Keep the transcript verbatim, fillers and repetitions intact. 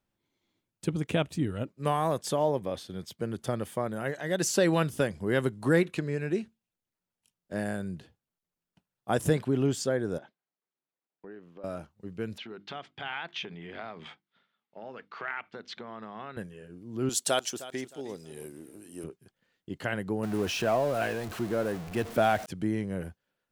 Tip of the cap to you, right? No, it's all of us, and it's been a ton of fun. And I, I got to say one thing. We have a great community, and I think we lose sight of that. We've uh, we've been through a tough patch, and you have all the crap that's gone on, and you lose touch with people, and you you you kind of go into a shell. I think we got to get back to being a